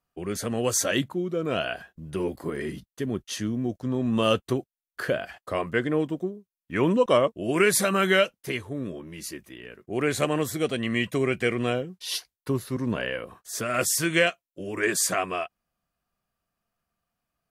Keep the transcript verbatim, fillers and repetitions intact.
俺様は最高だな。どこへ行っても注目の的か。完璧な男？呼んだか？俺様が手本を見せてやる。俺様の姿に見とれてるな。嫉妬するなよ。さすが俺様。